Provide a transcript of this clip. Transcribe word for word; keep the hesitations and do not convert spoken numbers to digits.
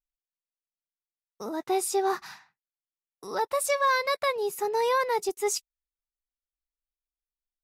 私は、私はあなたにそのような術式